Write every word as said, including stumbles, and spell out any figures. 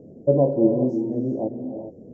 but not to miss any of